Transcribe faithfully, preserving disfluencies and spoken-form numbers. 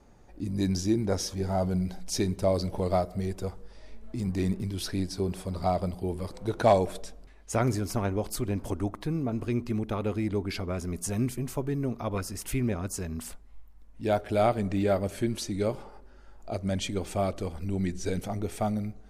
in den Sinn, dass wir haben zehntausend Quadratmeter in den Industriezonen von Rarenrohr gekauft. Sagen Sie uns noch ein Wort zu den Produkten. Man bringt die Moutarderie logischerweise mit Senf in Verbindung, aber es ist viel mehr als Senf. Ja klar, in die Jahre fünfziger hat mein Schwiegervater nur mit Senf angefangen.